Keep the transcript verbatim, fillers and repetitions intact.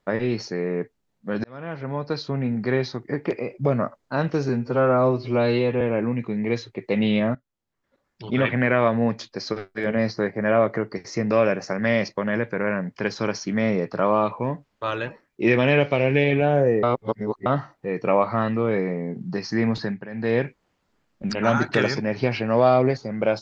país. Eh, pero de manera remota es un ingreso, eh, que, eh, bueno, antes de entrar a Outlier era el único ingreso que tenía y no Ok. generaba mucho, te soy honesto, generaba creo que cien dólares al mes, ponele, pero eran tres horas y media de trabajo. Vale. Y de manera paralela, eh, con mi papá, eh, trabajando, eh, decidimos emprender en el Ah, ámbito qué de las bien. energías renovables en Brasil.